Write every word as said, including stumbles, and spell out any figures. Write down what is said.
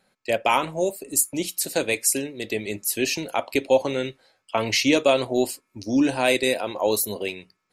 Der Bahnhof ist nicht zu verwechseln mit dem inzwischen abgebrochenen Rangierbahnhof Wuhlheide am Außenring.